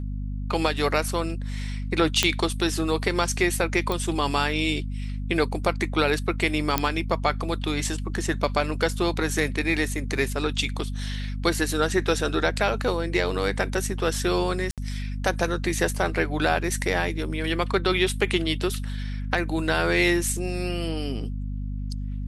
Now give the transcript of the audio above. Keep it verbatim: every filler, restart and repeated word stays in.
con mayor razón. Y los chicos, pues uno que más quiere estar que con su mamá y, y no con particulares, porque ni mamá ni papá, como tú dices, porque si el papá nunca estuvo presente ni les interesa a los chicos, pues es una situación dura. Claro que hoy en día uno ve tantas situaciones, tantas noticias tan regulares que hay, Dios mío, yo me acuerdo ellos pequeñitos, alguna vez... mm,